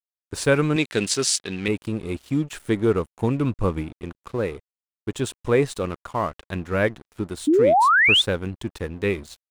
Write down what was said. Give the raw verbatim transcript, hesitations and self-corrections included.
The ceremony consists in making a huge figure of Kondampavi in clay, which is placed on a cart and dragged through the streets for seven to ten days.